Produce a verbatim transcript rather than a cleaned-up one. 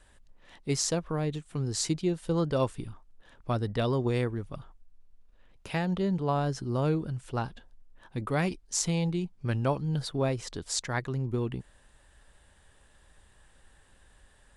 is separated from the city of Philadelphia by the Delaware River. Camden lies low and flat, a great sandy, monotonous waste of straggling buildings.